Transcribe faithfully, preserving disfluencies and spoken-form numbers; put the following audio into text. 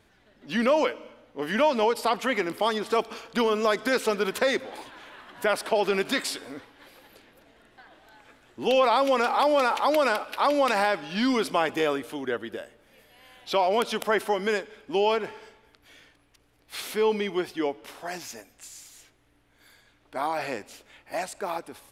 You know it. Well, if you don't know it, stop drinking and find yourself doing like this under the table. That's called an addiction. Lord, I wanna, I wanna, I wanna, I wanna have you as my daily food every day. So I want you to pray for a minute. Lord, fill me with your presence. Bow our heads. Ask God to